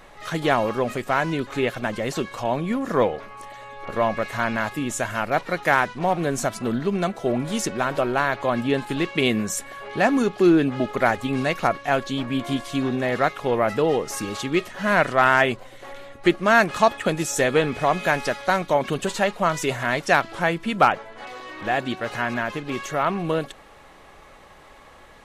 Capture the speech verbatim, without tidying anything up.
เขย่าโรงไฟฟ้านิวเคลียร์ขนาดใหญ่ที่สุดของยุโรปรองประธานาธิบดีสหรัฐประกาศมอบเงินสนับสนุนลุ่มน้ำโขงยี่สิบล้านดอลลาร์ก่อนเยือนฟิลิปปินส์และมือปืนบุกกราดยิงไนท์คลับ แอล จี บี ที คิว ในรัฐโคโลราโดเสียชีวิตห้ารายปิดม่าน คอป ยี่สิบเจ็ด พร้อมการจัดตั้งกองทุนชดใช้ความเสียหายจากภัยพิบัติและอดีตประธานาธิบดีทรัมป์เมิน